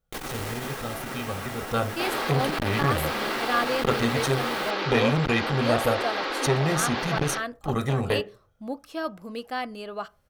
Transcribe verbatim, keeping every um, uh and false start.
ചെന്നൈയിലെ ട്രാഫിക്കിൽ വണ്ടി നിർത്താൻ എനിക്ക് പേടിയാണ്. പ്രത്യേകിച്ച് ബെല്ലും ബ്രേക്കും ഇല്ലാത്ത ചെന്നൈ സിറ്റി ബസ് പുറകിലുണ്ട്. मुख्य भूमिका निर्वाह